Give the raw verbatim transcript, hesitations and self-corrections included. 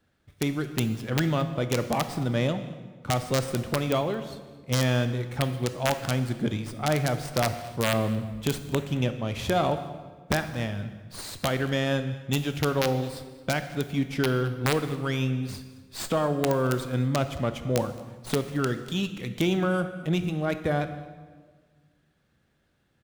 Favorite things. Every month I get a box in the mail. Costs less than twenty dollars. And it comes with all kinds of goodies. I have stuff from, just looking at my shelf, Batman, Spider-Man, Ninja Turtles, Back to the Future, Lord of the Rings, Star Wars, and much, much more. So if you're a geek, a gamer, anything like that,